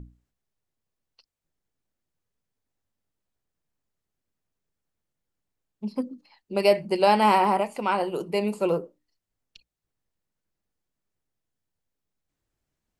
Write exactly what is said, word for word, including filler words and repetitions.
بجد لو انا هركم على اللي قدامي خلاص.